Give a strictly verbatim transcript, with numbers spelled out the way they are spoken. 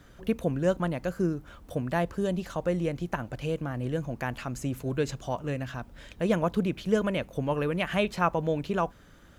ที่ผมเลือกมาเนี่ยก็คือผมได้เพื่อนที่เขาไปเรียนที่ต่างประเทศมาในเรื่องของการทำซีฟู้ดโดยเฉพาะเลยนะครับแล้วอย่างวัตถุดิบที่เลือกมาเนี่ยผมบอกเลยว่าเนี่ยให้ชาวประมงที่เรา